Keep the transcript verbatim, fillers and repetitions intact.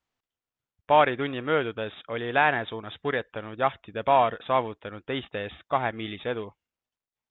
Paari tunni möödudes oli lääne suunas purjetanud jahtide paar saavutanud teiste eest kahemiilise edu.